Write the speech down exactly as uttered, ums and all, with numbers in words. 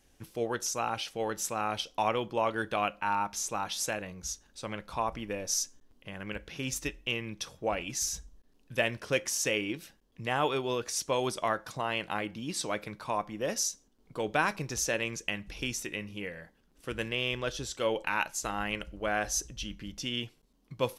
forward slash forward slash autoblogger.app slash settings. So I'm going to copy this and I'm going to paste it in twice, then click save. Now it will expose our client I D, so I can copy this, go back into settings and paste it in here. For the name, let's just go at sign Wes G P T. Before